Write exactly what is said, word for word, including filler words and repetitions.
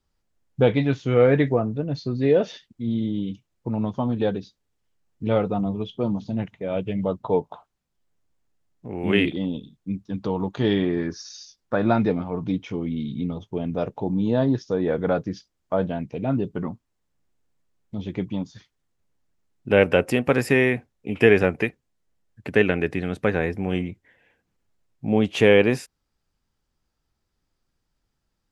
Vea que yo estuve averiguando en estos días y con unos familiares. La verdad, nosotros podemos tener que allá en Bangkok Uy, y, y en, en todo lo que es Tailandia, mejor dicho, y, y nos pueden dar comida y estadía gratis allá en Tailandia, pero no sé qué piense. la verdad sí me parece interesante que Tailandia tiene unos paisajes muy, muy chéveres.